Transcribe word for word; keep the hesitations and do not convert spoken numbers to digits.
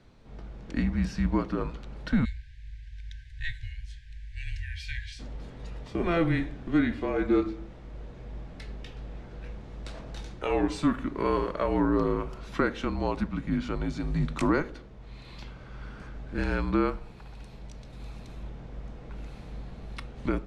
A B C button two equals one over six. So now we verify that our circle, uh, our uh, fraction multiplication is indeed correct, and uh, that